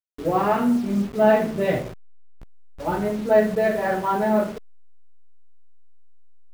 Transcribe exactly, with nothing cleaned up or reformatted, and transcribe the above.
one implies that one implies that এর মানে হচ্ছে